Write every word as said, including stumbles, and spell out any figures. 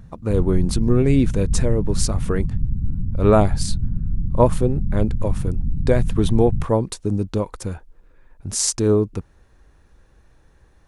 up their wounds and relieve their terrible suffering. Alas, often and often death was more prompt than the doctor, and still the